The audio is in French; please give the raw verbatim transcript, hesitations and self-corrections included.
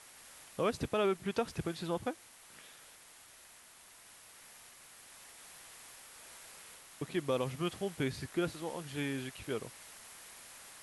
Ah ouais, c'était pas la plus tard, c'était pas une saison après? Ok, bah alors je me trompe et c'est que la saison un que j'ai j'ai kiffé alors.